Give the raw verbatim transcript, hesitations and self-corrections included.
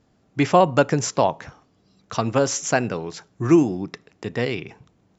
Before Birkenstock, Converse sandals ruled the day.